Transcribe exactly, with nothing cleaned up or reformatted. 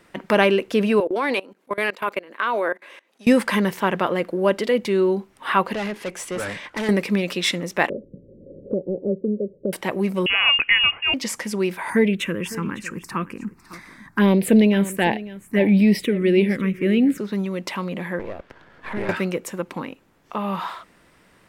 but I give you a warning. We're going to talk in an hour. You've kind of thought about like, what did I do? How could I have fixed this? Right. And then the communication is better. I think that's stuff that we've just because we've heard each other so much with talking. Um, something else um, that something else that, that used to really hurt my feelings was when you would tell me to hurry up, hurry yeah. up and get to the point. Oh,